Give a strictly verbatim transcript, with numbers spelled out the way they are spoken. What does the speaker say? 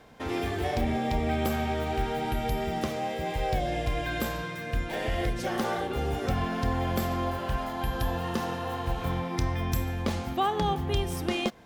Follow peace with